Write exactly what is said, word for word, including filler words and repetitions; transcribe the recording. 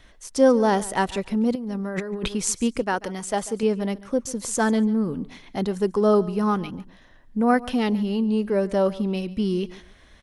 Still less after committing the murder would he speak about the necessity of an eclipse of sun and moon, and of the globe yawning. Nor can he, Negro though he may be,